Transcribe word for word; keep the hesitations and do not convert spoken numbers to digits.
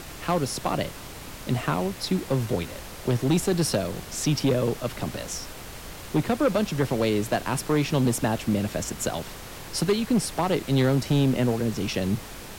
how to spot it, and how to avoid it with Lisa Dussault, C T O of Compass. We cover a bunch of different ways that aspirational mismatch manifests itself so that you can spot it in your own team and organization,